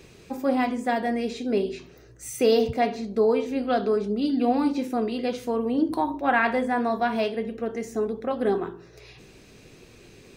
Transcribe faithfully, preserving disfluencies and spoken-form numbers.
Foi realizada neste mês. Cerca de dois vírgula dois milhões de famílias foram incorporadas à nova regra de proteção do programa.